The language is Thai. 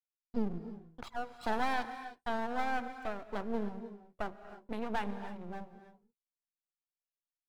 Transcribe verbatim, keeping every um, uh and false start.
อืมเขาเขาว่าเขาว่าจะรับมือกับนโยบายนี้ยังไงบ้าง